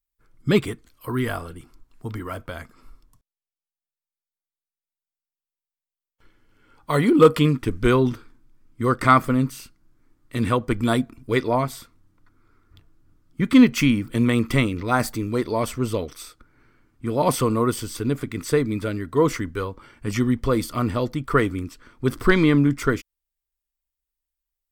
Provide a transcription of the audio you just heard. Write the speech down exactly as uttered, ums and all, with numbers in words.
Make it a reality. We'll be right back. Are you looking to build your confidence and help ignite weight loss? You can achieve and maintain lasting weight loss results. You'll also notice a significant savings on your grocery bill as you replace unhealthy cravings with premium nutrition.